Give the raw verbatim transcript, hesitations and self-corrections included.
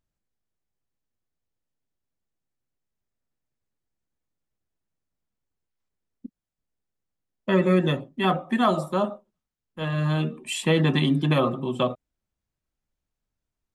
Öyle öyle. Ya biraz da e, şeyle de ilgili herhalde bu uzak